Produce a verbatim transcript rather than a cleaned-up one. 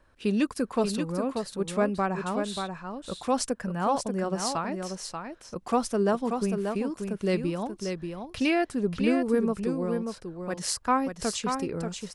He looked across, he the, looked road, across the which road, ran by the, which house, by the house, across the canal, across the on, the canal side, on the other side, across the level across green, the level field, green that lay beyond, that lay beyond, clear to the blue, rim, the of, blue the world, rim of the world, where the sky, where the touches, sky the earth. touches